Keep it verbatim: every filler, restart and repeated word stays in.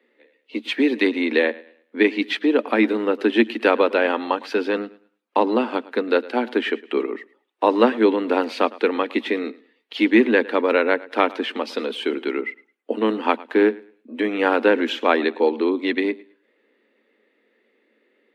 Hiçbir delile ve hiçbir aydınlatıcı kitaba dayanmaksızın Allah hakkında tartışıp durur. Allah yolundan saptırmak için kibirle kabararak tartışmasını sürdürür. Onun hakkı dünyada rüsvaylık olduğu gibi